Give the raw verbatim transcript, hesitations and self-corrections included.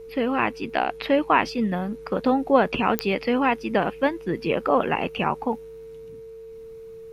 催化剂的催化性能可通过调节催化剂的分子结构来调控。